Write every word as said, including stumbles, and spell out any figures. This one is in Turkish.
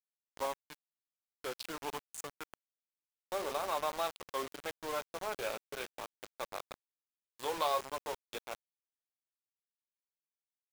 Lan kaçıyor bu sanırım. Tabii lan adamlar öldürmekle uğraştılar ya. Direkt market katarlar. Zorla ağzına sok yeter.